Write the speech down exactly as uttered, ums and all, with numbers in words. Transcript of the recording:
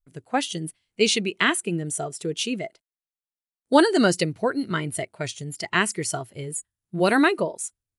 of the questions they should be asking themselves to achieve it. One of the most important mindset questions to ask yourself is, what are my goals?